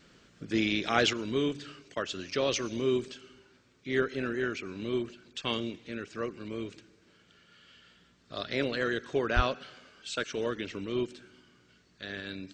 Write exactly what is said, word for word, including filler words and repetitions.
The eyes are removed, parts of the jaws are removed, ear, inner ears are removed, tongue, inner throat removed, uh, anal area cored out, sexual organs removed, and